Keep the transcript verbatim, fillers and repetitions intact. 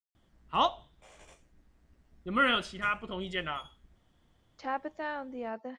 好，有没有人有其他不同意见的？ Tabitha on the other